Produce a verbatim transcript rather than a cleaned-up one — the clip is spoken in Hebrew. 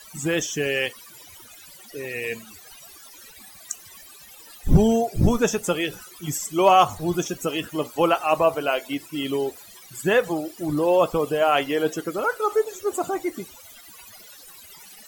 זה ש הוא הוא זה שצריך לסלוח, הוא זה שצריך לבוא לאבא ולהגיד כאילו זה, והוא לא, אתה יודע, הילד שכזה רק רציתי שתשחק איתי.